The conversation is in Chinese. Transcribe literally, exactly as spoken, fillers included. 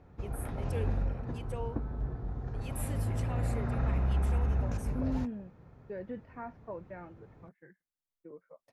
一次就一周一次去超市就买一周的东西回来。嗯，对，就 Costco 这样子超市，比如说。